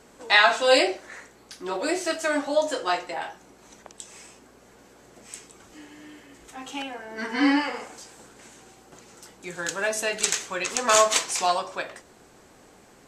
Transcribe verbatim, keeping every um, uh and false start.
Ashley, nobody sits there and holds it like that. I can't. Mm-hmm. You heard what I said. You put it in your mouth. Swallow quick.